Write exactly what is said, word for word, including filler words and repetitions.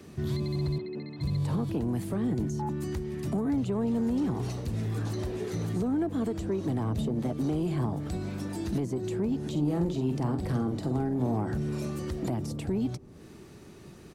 talking with friends, or enjoying a meal. Learn about a treatment option that may help. Visit treat g m g dot com to learn more. That's treat